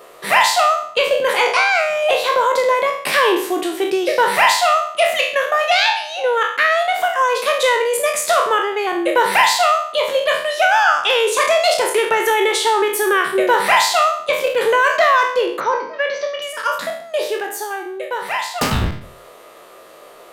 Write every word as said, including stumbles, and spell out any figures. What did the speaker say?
Überraschung, ihr fliegt nach L A. Ich habe heute leider kein Foto für dich. Überraschung, ihr fliegt nach Miami. Nur eine von euch kann Germany's Next Topmodel werden. Überraschung, ihr fliegt nach New York. Ich hatte nicht das Glück, bei so einer Show mitzumachen. Überraschung, ihr fliegt nach London. Den Kunden würdest du mit diesem Auftritt nicht überzeugen. Überraschung.